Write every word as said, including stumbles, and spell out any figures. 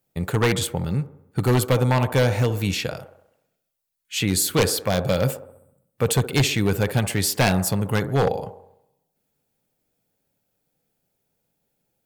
and courageous woman who goes by the moniker Helvetia. She is Swiss by birth, but took issue with her country's stance on the Great War.